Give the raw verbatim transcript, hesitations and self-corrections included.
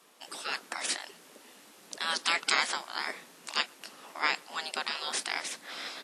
quiet person. And there's dark guys over there, like right when you go down those stairs.